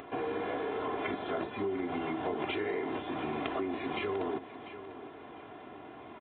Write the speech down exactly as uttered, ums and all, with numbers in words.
Fissazioni di Bob James, di Quincy Jones.